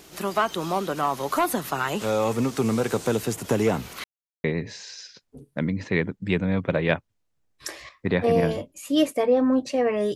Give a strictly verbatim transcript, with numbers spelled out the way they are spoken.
Trovato un mondo nuovo, cosa fai? Uh, ho venuto in America per la festa italiana. Pues también estaría viéndome para allá. Sería genial. Eh, sí, estaría muy chévere.